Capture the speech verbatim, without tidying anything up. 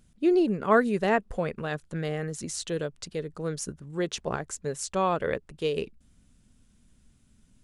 "You needn't argue that point," laughed the man as he stood up to get a glimpse of the rich blacksmith's daughter at the gate.